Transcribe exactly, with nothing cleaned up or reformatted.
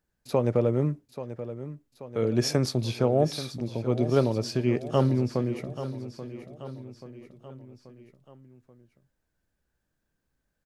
L'histoire n'est pas la même. Euh, les scènes sont différentes. Donc en vrai de vrai, dans la série est un million de fois mieux, tu vois.